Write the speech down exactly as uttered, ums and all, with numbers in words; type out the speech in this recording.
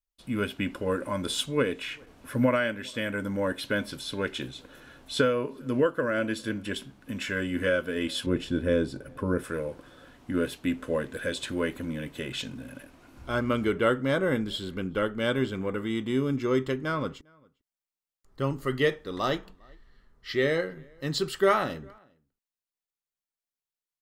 U S B port on the switch, from what I understand, are the more expensive switches. So the workaround is to just ensure you have a switch that has a peripheral U S B port that has two-way communication in it. I'm Mungo Dark Matter, and this has been Dark Matters, and whatever you do, enjoy technology. Don't forget to like, share, and subscribe.